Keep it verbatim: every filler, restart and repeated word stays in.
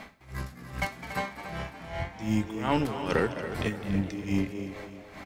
The groundwater in the